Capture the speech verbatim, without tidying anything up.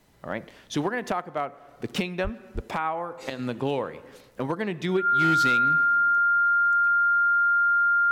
All right? So we're going to talk about the kingdom, the power, and the glory. And we're going to do it using